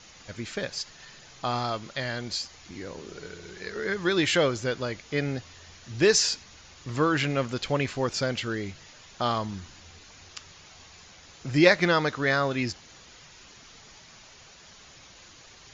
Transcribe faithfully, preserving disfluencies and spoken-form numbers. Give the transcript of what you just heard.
heavy fist. Um, and, you know, it, it really shows that, like, in this version of the twenty-fourth century, um, the economic realities